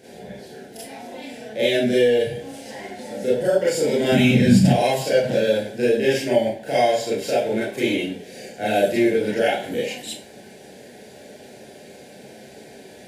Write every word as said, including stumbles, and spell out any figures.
And the, the purpose of the money is to offset the, the additional cost of supplement feeding uh, due to the drought conditions.